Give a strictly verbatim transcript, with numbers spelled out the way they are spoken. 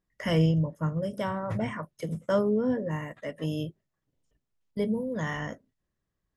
Thì một phần lý do bé học trường tư á, là tại vì Linh muốn là